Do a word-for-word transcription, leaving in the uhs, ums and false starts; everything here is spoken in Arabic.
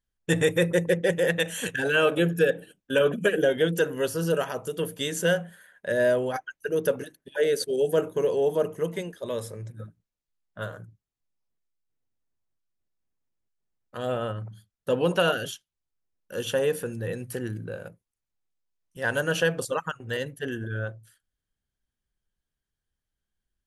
يعني لو جبت لو جبت لو جبت البروسيسور وحطيته في كيسه، آه، وعملت له تبريد كويس واوفر اوفر كلوكينج، خلاص انت. اه. اه. طب وانت ش- شايف ان انتل، يعني انا شايف بصراحه ان انتل.